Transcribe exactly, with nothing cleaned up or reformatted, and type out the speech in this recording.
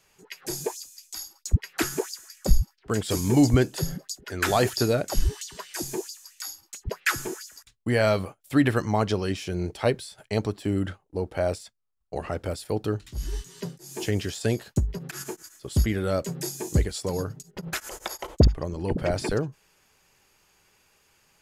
Bring some movement and life to that. We have three different modulation types: amplitude, low pass, or high pass filter. Change your sync. So speed it up, make it slower. Put on the low pass there.